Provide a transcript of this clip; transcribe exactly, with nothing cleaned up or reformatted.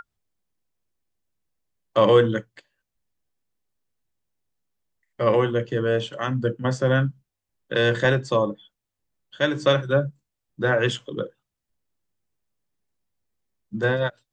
اقول لك اقول لك يا باشا، عندك مثلا آه، خالد صالح. خالد صالح ده ده عشق بقى. ده